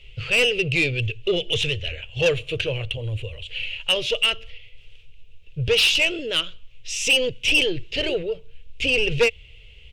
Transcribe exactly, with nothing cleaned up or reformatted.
själv Gud och, och så vidare har förklarat honom för oss. Alltså att bekänna sin tilltro till